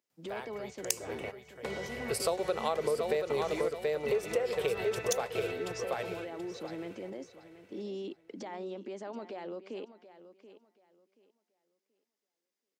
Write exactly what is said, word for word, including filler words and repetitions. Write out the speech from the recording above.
Yo te voy a hacer esto. The Sullivan Automotive Family, Automotive family is dedicated to providing, no sé, como de abuso, ¿sí me entiendes? Y ya ahí empieza como que algo que